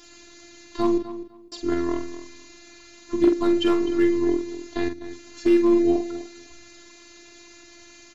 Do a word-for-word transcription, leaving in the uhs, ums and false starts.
Town Smyrna, Bukit Panjang Ring Road and Faber Walk.